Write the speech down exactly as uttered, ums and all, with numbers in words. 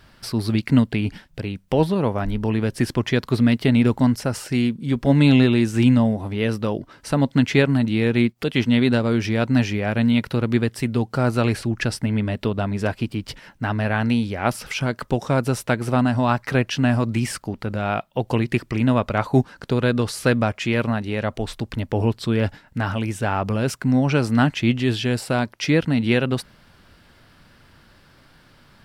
sú zvyknutí. Pri pozorovaní boli vedci spočiatku zmetení, dokonca si ju pomýlili s inou hviezdou. Samotné čierne diery totiž nevydávajú žiadne žiarenie, ktoré by vedci dokázali súčasnými metódami zachytiť. Nameraný jas však pochádza z tzv. Akrečného disku, teda okolitých plynov a prachu, ktoré do seba čierna diera postupne pohlcuje. Nahlý záblesk môže značiť, že sa k čiernej diere dostane